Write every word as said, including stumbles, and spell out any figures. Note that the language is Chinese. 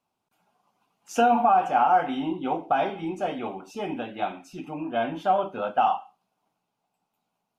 砷化钾二磷由白磷在有限的氧气中燃烧得到。